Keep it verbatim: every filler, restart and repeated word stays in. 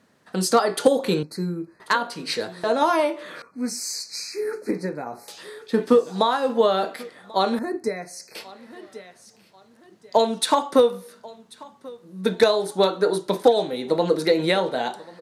and started talking to our teacher. And I was stupid enough to put my work on her desk, on top of the girl's work that was before me, the one that was getting yelled at.